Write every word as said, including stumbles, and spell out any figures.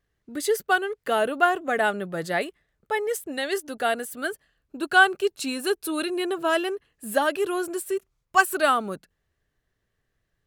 بہٕ چھس پنن کارٕبار بڑاونہٕ بجایہ پننس نٔوس دکانس منٛز دکان کہ چیزٕ ژوٗرِ ننہٕ والین زاگہِ روزنہٕ سۭتۍ پسرٕ آمت۔